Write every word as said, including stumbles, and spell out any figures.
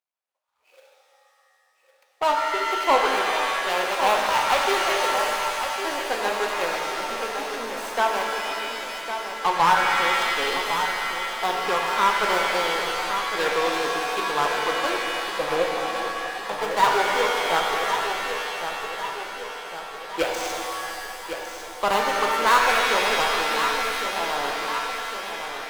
Well, keep the toll with you. Yeah, I, I do think it's, I think it's a number theory. I think if you can stomach a lot of clear space and feel confident in your ability to move people out quickly, I think that will feel stuff. Yes. Yes. But I think what's not going to feel stuff is